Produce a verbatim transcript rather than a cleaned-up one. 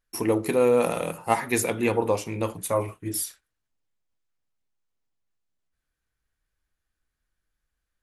ولو كده هحجز قبليها برضه عشان ناخد سعر رخيص.